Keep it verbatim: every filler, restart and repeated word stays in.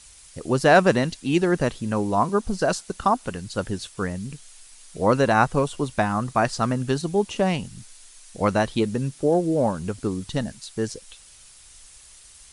It was evident either that he no longer possessed the confidence of his friend, or that Athos was bound by some invisible chain, or that he had been forewarned of the lieutenant's visit.